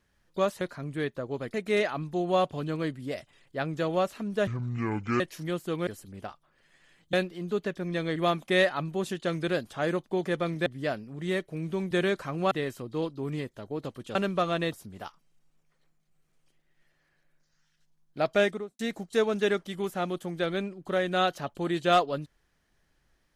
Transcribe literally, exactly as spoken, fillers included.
과 강조했다고 밝혔습니다. 세계의 안보와 번영을 위해 양자와 삼자 협력의 중요성을 밝혔습니다. 인도태평양을 이와 함께 안보실장들은 자유롭고 개방되기 위한 우리의 공동대를 강화에 대해서도 논의했다고 덧붙여 하는 방안에 있습니다. 라파엘 그로시 국제원자력기구 사무총장은 우크라이나 자포리자 원